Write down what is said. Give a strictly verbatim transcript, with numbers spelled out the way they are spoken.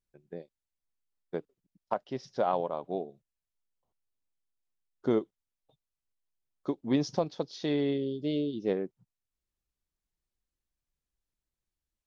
있는데 그 다키스트 아워라고 그, 그 윈스턴 처칠이 이제